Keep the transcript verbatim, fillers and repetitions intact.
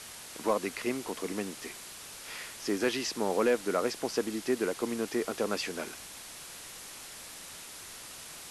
voire des crimes contre l'humanité. Ces agissements relèvent de la responsabilité de la communauté internationale.